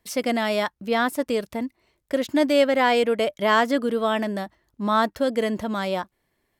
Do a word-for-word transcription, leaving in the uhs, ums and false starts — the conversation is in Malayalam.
ഷകനായ വ്യാസതീർത്ഥൻ കൃഷ്ണദേവരായരുടെ രാജഗുരുവാണെന്ന് മാധ്വഗ്രന്ഥമായ